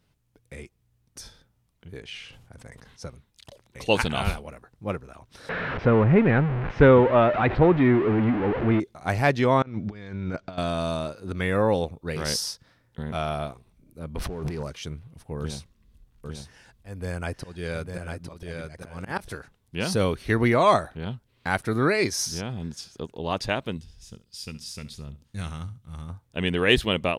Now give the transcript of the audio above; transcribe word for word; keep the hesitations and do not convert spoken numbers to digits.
eight-ish, I think. Seven. Eight. Close I, enough. I don't know, whatever. Whatever the hell. So, hey, man. So, uh, I told you, you, we I had you on when uh, the mayoral race, right. Right. Uh, uh, before the election, of course. Yeah. First. Yeah. And then I told you, then, then I told you that on after. Yeah. So, here we are. Yeah. After the race. Yeah, and it's, a, a lot's happened since since then. Uh-huh, uh-huh. I mean, the race went about